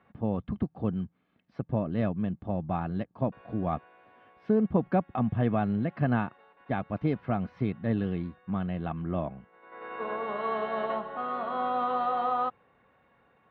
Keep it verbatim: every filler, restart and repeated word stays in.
พ่อทุกๆคนเฉพาะแล้วแม่นพ่อบ้านและครอบครัวเชิญพบกับอำไพวันและคณะจากประเทศฝรั่งเศสได้เลยมาในลำลอง